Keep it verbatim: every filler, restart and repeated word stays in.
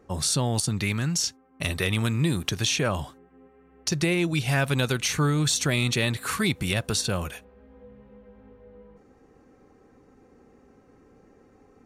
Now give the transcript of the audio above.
Souls and Demons, and anyone new to the show. Today we have another true, strange, and creepy episode.